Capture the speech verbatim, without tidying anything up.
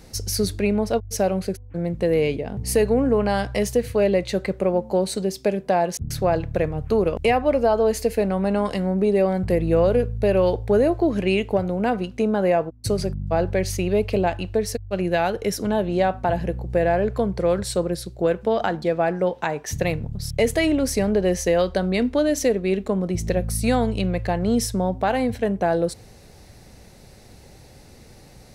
sus primos abusaron sexualmente de ella. Según Luna, este fue el hecho que provocó su despertar sexual prematuro. He abordado este fenómeno en un video anterior, pero puede ocurrir cuando una víctima de abuso sexual percibe que la hipersexualidad es una vía para recuperar el control sobre su cuerpo al llevarlo a extremos. Esta ilusión de deseo también puede servir como distracción y mecanismo para enfrentar los